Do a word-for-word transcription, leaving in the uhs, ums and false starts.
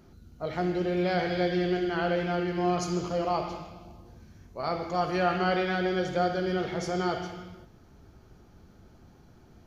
الحمد لله الذي من علينا بمواسم الخيرات وأبقى في أعمارنا لنزداد من الحسنات.